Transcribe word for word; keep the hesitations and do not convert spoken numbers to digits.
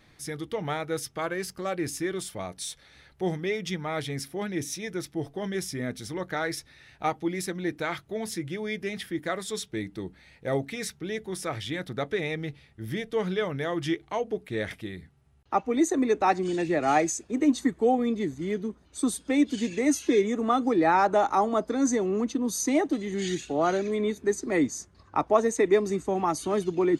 sendo tomadas para esclarecer os fatos. Por meio de imagens fornecidas por comerciantes locais, a Polícia Militar conseguiu identificar o suspeito. É o que explica o sargento da P M, Vitor Leonel de Albuquerque. A Polícia Militar de Minas Gerais identificou o indivíduo suspeito de desferir uma agulhada a uma transeunte no centro de Juiz de Fora no início desse mês. Após recebermos informações do boletim